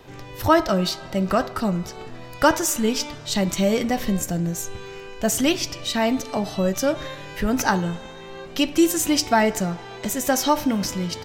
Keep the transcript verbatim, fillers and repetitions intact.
Freut euch, denn Gott kommt. Gottes Licht scheint hell in der Finsternis. Das Licht scheint auch heute für uns alle. Gebt dieses Licht weiter. Es ist das Hoffnungslicht,